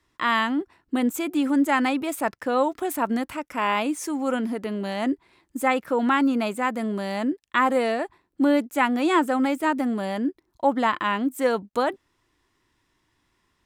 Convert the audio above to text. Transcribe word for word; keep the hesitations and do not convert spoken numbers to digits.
आं मोनसे दिहुनजानाय बेसादखौ फोसाबनो थाखाय सुबुरुन होदोंमोन, जायखौ मानिनाय जादोंमोन आरो मोजाङै आजावनाय जादोंमोन, अब्ला आं जोबोद